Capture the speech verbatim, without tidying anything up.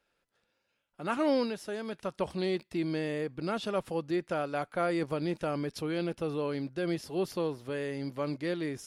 אנחנו נסיים את התוכנית עם בנה של אפרודיטה, הלהקה היוונית המצוינת הזו, עם דמיס רוסוס ועם ונגליס.